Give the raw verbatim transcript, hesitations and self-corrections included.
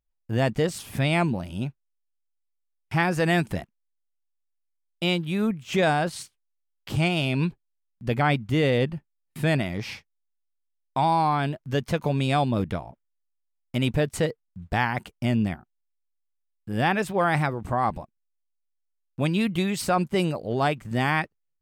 that this family has an infant, and you just came, the guy did finish on the Tickle Me Elmo doll, and he puts it back in there. That is where I have a problem. When you do something like that